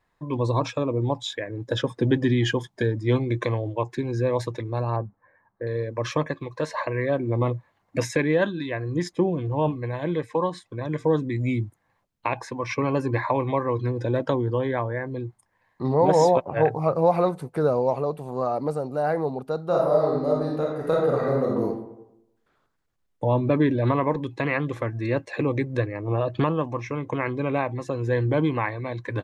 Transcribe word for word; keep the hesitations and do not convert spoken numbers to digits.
برضه ما ظهرش اغلب الماتش. يعني انت شفت بدري، شفت ديونج كانوا مغطين ازاي وسط الملعب. آه، برشلونه كانت مكتسحه الريال لما، بس الريال يعني ميزته ان هو من اقل الفرص، من اقل الفرص بيجيب، عكس برشلونه لازم يحاول مره واثنين وثلاثه ويضيع ويعمل. ما هو بس ف... هو هو هو حلاوته في كده، هو حلاوته في مثلا تلاقي هجمه مرتده، فاهم؟ مبابي تك تك راح جاب لك جول. هو مبابي الامانه برضه التاني عنده فرديات حلوه جدا. يعني انا اتمنى في برشلونه يكون عندنا لاعب مثلا زي مبابي مع يامال كده.